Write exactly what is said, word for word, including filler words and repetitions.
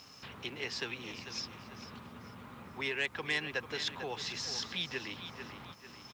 in S O Es. We recommend that this course is speedily